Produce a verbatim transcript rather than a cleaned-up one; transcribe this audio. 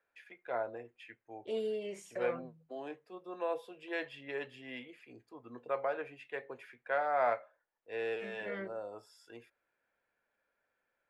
Ficar, né, tipo, que vai Isso. muito do nosso dia a dia de enfim, tudo. No trabalho a gente quer quantificar, eh, Uhum. nas enf